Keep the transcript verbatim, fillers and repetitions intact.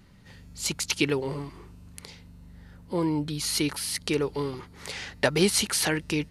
sixty kilo ohm, only six kilo ohm. The basic circuit